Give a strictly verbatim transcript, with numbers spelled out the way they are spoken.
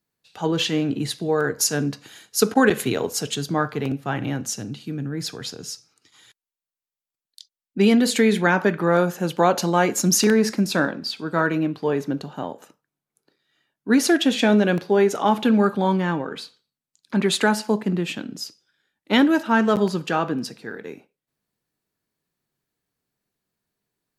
publishing, esports, and supportive fields such as marketing, finance, and human resources. The industry's rapid growth has brought to light some serious concerns regarding employees' mental health. Research has shown that employees often work long hours, under stressful conditions, and with high levels of job insecurity.